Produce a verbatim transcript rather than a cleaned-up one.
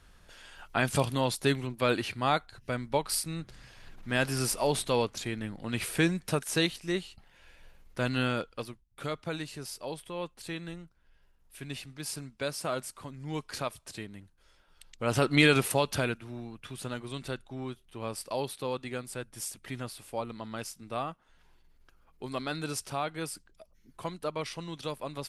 Einfach nur aus dem Grund, weil ich mag beim Boxen mehr dieses Ausdauertraining. Und ich finde tatsächlich deine, also körperliches Ausdauertraining finde ich ein bisschen besser als kon- nur Krafttraining. Weil das hat mehrere Vorteile. Du tust deiner Gesundheit gut, du hast Ausdauer die ganze Zeit, Disziplin hast du vor allem am meisten da. Und am Ende des Tages kommt aber schon nur drauf an, was